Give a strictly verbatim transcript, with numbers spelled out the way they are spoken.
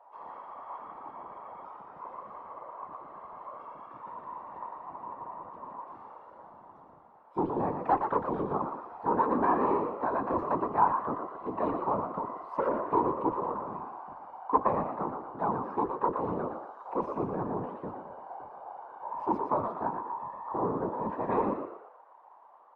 Il gattopino è un animale dalla testa di gatto e dal corpo serpentiforme, coperto da un fitto pelo che sembra muschio. Si sposta con preferenza